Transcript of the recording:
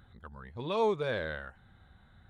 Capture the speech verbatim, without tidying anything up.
Montgomery. Hello there.